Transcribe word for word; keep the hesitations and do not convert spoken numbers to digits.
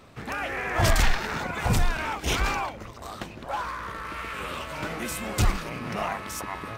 This will be nice.